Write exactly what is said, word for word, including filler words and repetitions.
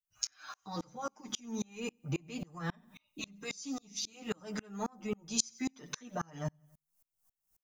En droit coutumier des Bédouins, il peut signifier le règlement d'une dispute tribale.